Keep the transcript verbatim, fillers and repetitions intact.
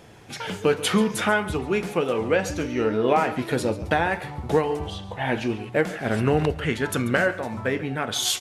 but two times a week for the rest of your life, because a back grows gradually at a normal pace. It's a marathon, baby, not a sprint.